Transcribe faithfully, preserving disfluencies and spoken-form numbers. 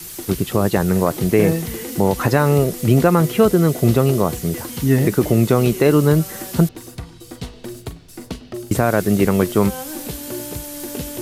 이렇게 좋아하지 않는 것 같은데 네. 뭐 가장 민감한 키워드는 공정인 것 같습니다. 예. 근데 그 공정이 때로는 기사라든지 이런 걸 좀